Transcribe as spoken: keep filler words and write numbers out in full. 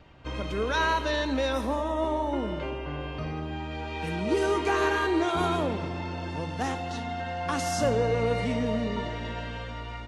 Driving me home, and you gotta know that I serve you.